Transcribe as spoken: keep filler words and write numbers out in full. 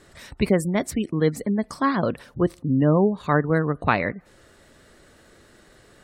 because NetSuite lives in the cloud with no hardware required.